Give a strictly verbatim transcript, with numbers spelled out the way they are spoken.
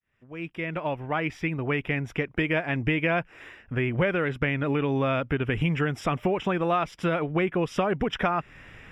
Weekend of racing. The weekends get bigger and bigger. The weather has been a little uh, bit of a hindrance, unfortunately, the last uh, week or so. Butch Car